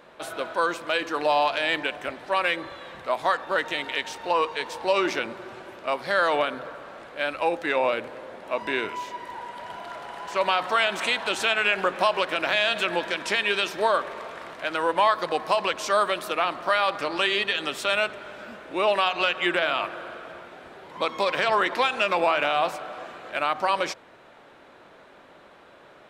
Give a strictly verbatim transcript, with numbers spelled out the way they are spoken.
The first major law aimed at confronting the heartbreaking explo- explosion of heroin and opioid abuse. So, my friends, keep the Senate in Republican hands, and we'll continue this work. And the remarkable public servants that I'm proud to lead in the Senate will not let you down. But put Hillary Clinton in the White House, and I promise you